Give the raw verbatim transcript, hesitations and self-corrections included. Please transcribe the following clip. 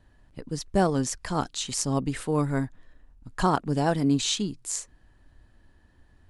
It was Bella's cot she saw before her, a cot without any sheets.